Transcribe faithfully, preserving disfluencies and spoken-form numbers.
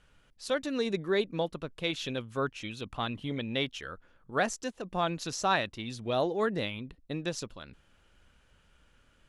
Certainly the great multiplication of virtues upon human nature resteth upon societies well ordained and disciplined.